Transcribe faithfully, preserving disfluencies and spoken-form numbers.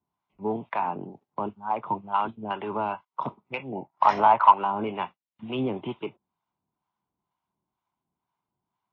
วงการออนไลน์ของเรานี่นะหรือว่าคอนเทนต์ออนไลน์ของเรานี่นะมีหยังที่เป็น